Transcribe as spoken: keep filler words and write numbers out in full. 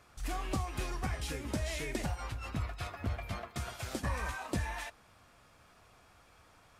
Come on, do the right thing, baby.